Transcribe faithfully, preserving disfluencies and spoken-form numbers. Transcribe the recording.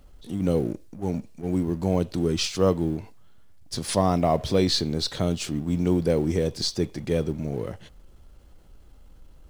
you know, when when we were going through a struggle to find our place in this country, we knew that we had to stick together more.